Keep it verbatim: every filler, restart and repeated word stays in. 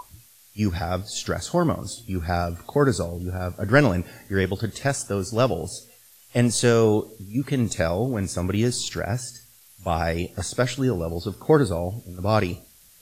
you have stress hormones, you have cortisol, you have adrenaline. You're able to test those levels. And so you can tell when somebody is stressed by especially the levels of cortisol in the body.